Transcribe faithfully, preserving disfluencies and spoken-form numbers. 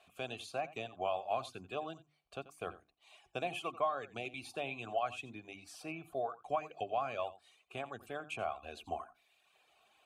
finished second, while Austin Dillon took third. The National Guard may be staying in Washington, D C for quite a while. Cameron Fairchild has more.